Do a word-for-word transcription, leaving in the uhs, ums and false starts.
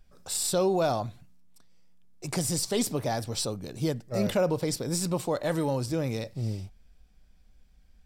so well because his Facebook ads were so good. He had right. incredible Facebook. This is before everyone was doing it. Mm.